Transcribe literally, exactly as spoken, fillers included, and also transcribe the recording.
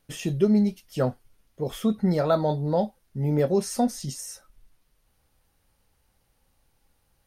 Monsieur Dominique Tian, pour soutenir l'amendement numéro cent six.